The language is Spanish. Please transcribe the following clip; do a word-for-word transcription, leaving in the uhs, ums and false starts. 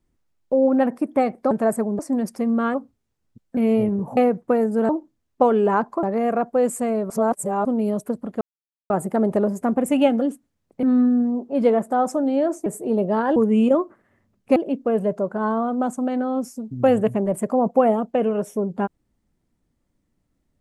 un arquitecto contra la segunda, si no estoy mal, eh, eh, pues durante polaco, la guerra, pues eh, pasó a Estados Unidos, pues porque básicamente los están persiguiendo, mm, y llega a Estados Unidos, es ilegal, judío, que, y pues le toca más o menos pues defenderse como pueda, pero resulta